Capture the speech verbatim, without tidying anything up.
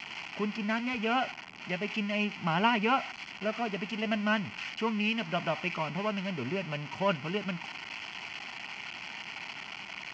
คุณกินน้ำเยอะๆอย่าไปกินไอ้หม่าล่าเยอะแล้วก็อย่าไปกินอะไรมันๆช่วงนี้เนี่ยดรอปๆไปก่อนเพราะว่าไม่งั้นเดี๋ยวเลือดมันข้นพอเลือดมัน